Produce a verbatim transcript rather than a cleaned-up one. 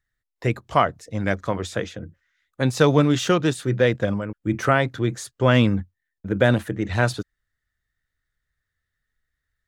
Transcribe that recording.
take part in that conversation. And so when we show this with data and when we try to explain the benefit it has to